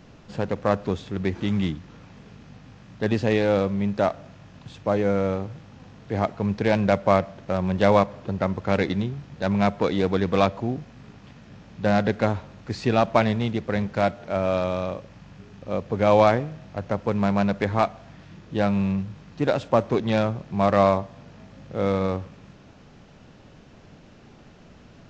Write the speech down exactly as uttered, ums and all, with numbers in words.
satu peratus lebih tinggi. Jadi saya minta supaya pihak kementerian dapat uh, menjawab tentang perkara ini dan mengapa ia boleh berlaku, dan adakah kesilapan ini di peringkat uh, uh, pegawai ataupun mana-mana pihak yang tidak sepatutnya mara uh,